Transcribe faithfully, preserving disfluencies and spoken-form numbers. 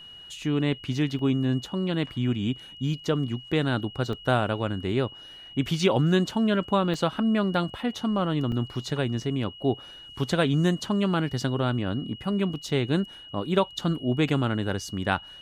수준의 빚을 지고 있는 청년의 비율이 이 점 육 배나 높아졌다라고 하는데요. 이 빚이 없는 청년을 포함해서 한 명당 팔천만 원이 넘는 부채가 있는 셈이었고 부채가 있는 청년만을 대상으로 하면 이 평균 부채액은 일억 천오백여만 원에 달했습니다.